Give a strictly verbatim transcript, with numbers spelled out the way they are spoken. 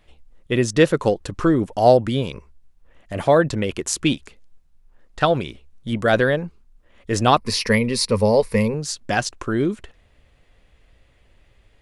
It is difficult to prove all being, and hard to make it speak. Tell me, ye brethren, is not the strangest of all things best proved?